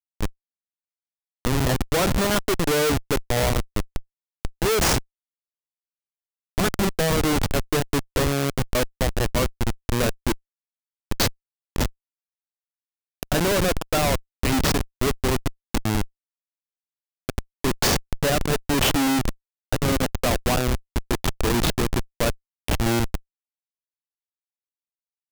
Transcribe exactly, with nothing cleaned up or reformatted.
And what happened was the bar. This everybody had been returned by the market. I know enough about basic woodworking, cabinet issues. I know enough about wiring, but